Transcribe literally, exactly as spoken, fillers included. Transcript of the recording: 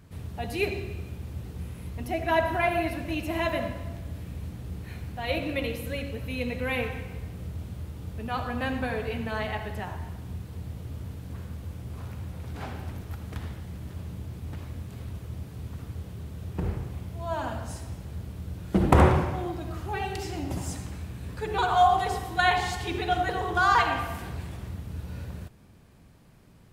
Adieu, and take thy praise with thee to heaven. Thy ignominy sleep with thee in the grave, but not remembered in thy epitaph. What? Old acquaintance, could not all this flesh keep in a little life?